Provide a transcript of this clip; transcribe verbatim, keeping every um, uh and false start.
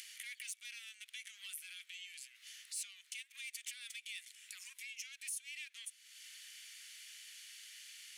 Crackers better than the bigger ones that I've been using. So, can't wait to try them again. I hope you enjoyed this video. Don't